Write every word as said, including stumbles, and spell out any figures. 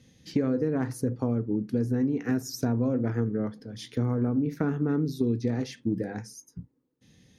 پیاده رهسپار بود و زنی اسب سوار به همراه داشت که حالا میفهمم زوجه‌اش بوده است.